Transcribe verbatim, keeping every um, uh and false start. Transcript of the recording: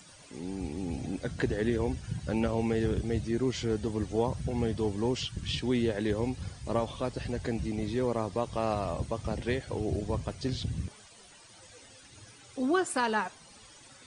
نأكد عليهم انهم ما يديروش دوبل فوا وما يدوبلوش شويه عليهم، راه واخا حتى حنا كندينيجيو راه باقا باقا الريح وباقا الثلج. وصل